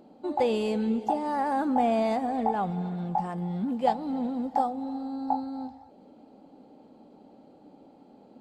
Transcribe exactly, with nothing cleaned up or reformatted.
tìm cha mẹ lòng thành gắn công.